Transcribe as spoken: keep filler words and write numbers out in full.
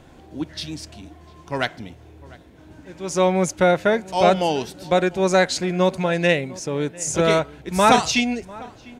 Witczynski. Correct me. It was almost perfect. Almost. But, but it was actually not my name. So it's okay. uh, it's Marcin.